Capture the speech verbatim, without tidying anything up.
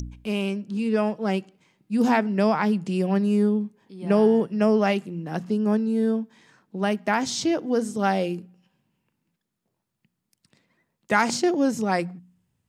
and you don't like you have no I D on you, yeah. no no like nothing on you. Like that shit was like that shit was like